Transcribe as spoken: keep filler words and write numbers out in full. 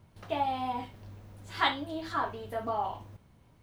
แกฉันมีข่าวดีจะบอก